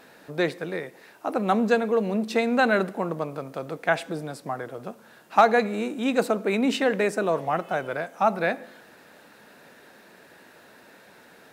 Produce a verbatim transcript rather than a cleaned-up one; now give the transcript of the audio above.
ಉದ್ದೇಶದಲ್ಲಿ. ಆದರೆ ನಮ್ಮ ಜನಗಳು ಮುಂಚೆಯಿಂದ ನಡೆದುಕೊಂಡು ಬಂದಂಥದ್ದು ಕ್ಯಾಶ್ ಬಿಸ್ನೆಸ್ ಮಾಡಿರೋದು. ಹಾಗಾಗಿ ಈಗ ಸ್ವಲ್ಪ ಇನಿಷಿಯಲ್ ಡೇಸಲ್ಲಿ ಅವ್ರು ಮಾಡ್ತಾ ಇದ್ದಾರೆ. ಆದರೆ